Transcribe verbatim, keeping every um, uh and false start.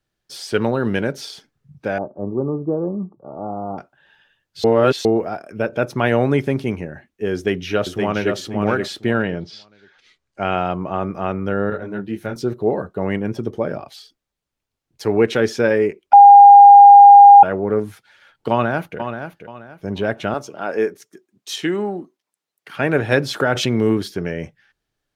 similar minutes that England was getting. Uh, so so uh, that that's my only thinking here is they just they wanted just more wanted experience um, on on their and their defensive core going into the playoffs. To which I say, I would have gone after, gone after, gone after than Jack Johnson. Uh, it's two kind of head scratching moves to me